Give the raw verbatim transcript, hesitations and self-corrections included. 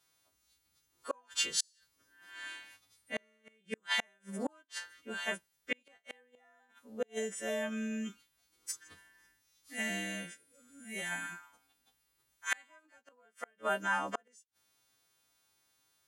gorgeous. Uh, you have wood, you have bigger area with um, uh, yeah, I haven't got the word for it right now, but it's